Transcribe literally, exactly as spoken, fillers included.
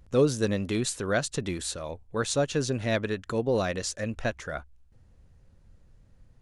Those that induced the rest to do so were such as inhabited Gobolitis and Petra.